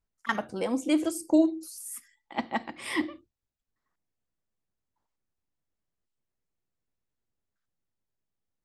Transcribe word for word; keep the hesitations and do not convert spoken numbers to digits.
Ah, mas tu lê uns livros cultos.